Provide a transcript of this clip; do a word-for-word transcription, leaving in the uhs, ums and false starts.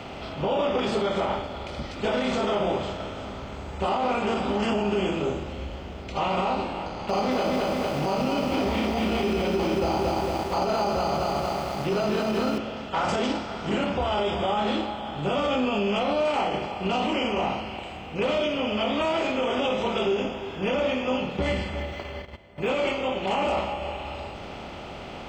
Nobel prize നേട്ട ജഗദീഷ് ചന്ദ്ര ബോസ് താമരങ്ങൾ തുണിയുണ്ട് എന്ന് ஆனால் தமிழ் மண்ணுக்கு உயிர் உண்டு அதாவது இறந்து அசை இருப்பாறை காலில் நிலவென்னும் நல்லாய் நகுகிறார். நிலவென்னும் நல்லாய் என்று வள்ளுவர் சொன்னது நிலவென்னும் பெண், நிலவென்னும் மாதா.